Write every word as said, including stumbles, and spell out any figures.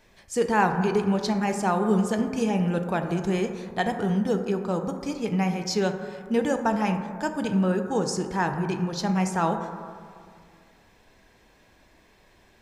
Dự thảo Nghị định một trăm hai mươi sáu hướng dẫn thi hành luật quản lý thuế đã đáp ứng được yêu cầu bức thiết hiện nay hay chưa? Nếu được ban hành, các quy định mới của dự thảo Nghị định một trăm hai mươi sáu